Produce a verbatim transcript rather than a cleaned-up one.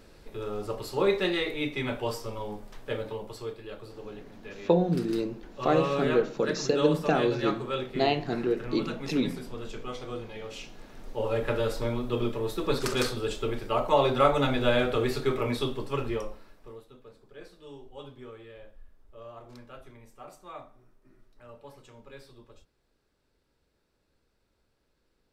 za posvojitelje i time postanu eventualno posvojitelji ako zadovolje kriterije. four million five hundred forty-seven thousand nine hundred eighty-three. Mislili smo da će prošle godine još, ove, kada smo dobili prvostupanjsku presudu, da će to biti tako, ali drago nam je da je to Visoki upravni sud potvrdio prvostupanjsku presudu, odbio je uh, argumentaciju ministarstva, uh, poslat ćemo presudu pa će